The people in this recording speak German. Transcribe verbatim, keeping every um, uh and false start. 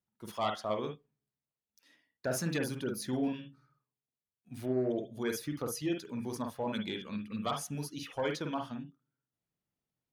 gefragt habe. Das sind ja Situationen, wo, wo jetzt viel passiert und wo es nach vorne geht. Und, und was muss ich heute machen,